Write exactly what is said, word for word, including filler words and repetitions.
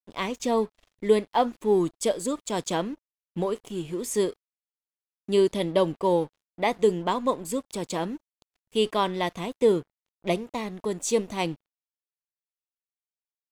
Ái Châu luôn âm phù trợ giúp cho trẫm mỗi khi hữu sự. Như thần Đồng Cổ đã từng báo mộng giúp cho trẫm khi còn là thái tử đánh tan quân Chiêm Thành.